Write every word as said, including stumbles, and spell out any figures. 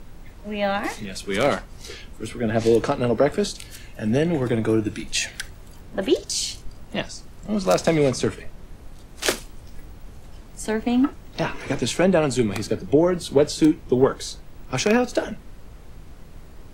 We are? Yes, we are. First, we're going to have a little continental breakfast, and then we're going to go to the beach. The beach? Yes. When was the last time you went surfing? Surfing? Yeah, I got this friend down in Zuma. He's got the boards, wetsuit, the works. I'll show you how it's done.